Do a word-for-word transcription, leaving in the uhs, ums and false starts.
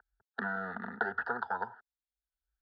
Hmm, eh putain de grande, hein.